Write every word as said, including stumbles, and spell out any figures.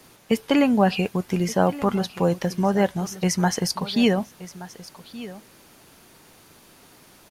Este lenguaje utilizado por los poetas modernos es más escogido.